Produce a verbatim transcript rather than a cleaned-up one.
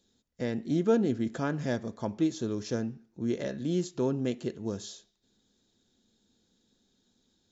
And even if we can't have a complete solution, we at least don't make it worse.